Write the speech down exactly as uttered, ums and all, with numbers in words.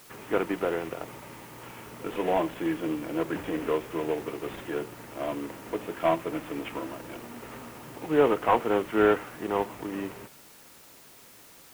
You've got to be better than that. It's a long season, and every team goes through a little bit of a skid. Um, what's the confidence in this room right now? We have the confidence. We're, you know, we